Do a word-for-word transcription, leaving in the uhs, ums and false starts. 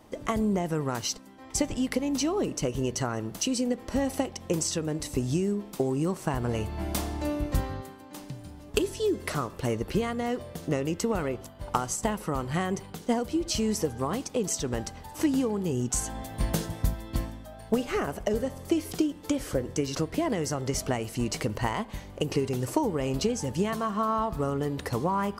and never rushed, so that you can enjoy taking your time choosing the perfect instrument for you or your family. If you can't play the piano, no need to worry. Our staff are on hand to help you choose the right instrument for your needs. We have over fifty different digital pianos on display for you to compare, including the full ranges of Yamaha, Roland, Kawai,